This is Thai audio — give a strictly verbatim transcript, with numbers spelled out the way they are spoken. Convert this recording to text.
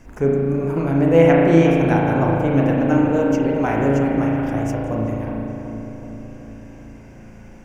คือมันไม่ได้แฮปปี้ขนาดนั้นหรอกที่มันจะมาต้องเริ่มชีวิตใหม่เริ่มชีวิตใหม่กับใครสักคนหนึ่งครับ